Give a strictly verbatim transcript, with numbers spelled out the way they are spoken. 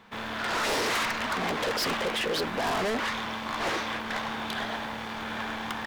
And take some pictures about it.